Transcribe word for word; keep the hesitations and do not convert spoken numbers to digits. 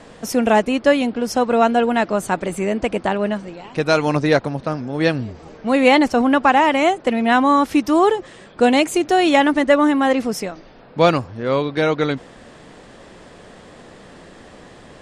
Hace un ratito y incluso probando alguna cosa. Presidente, ¿qué tal? Buenos días. ¿Qué tal? Buenos días, ¿cómo están? Muy bien. Muy bien, esto es un no parar, ¿eh? Terminamos Fitur con éxito y ya nos metemos en Madrid Fusión. Bueno, yo creo que lo